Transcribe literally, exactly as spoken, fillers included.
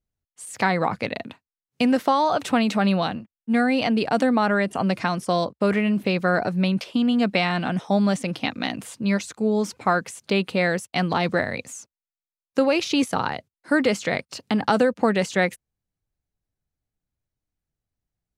skyrocketed. In the fall of twenty twenty-one, Nouri and the other moderates on the council voted in favor of maintaining a ban on homeless encampments near schools, parks, daycares, and libraries. The way she saw it, her district and other poor districts